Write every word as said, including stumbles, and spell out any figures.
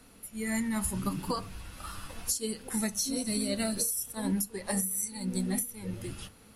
Diane avuga ko kuva kera yari asanzwe aziranye na Senderi.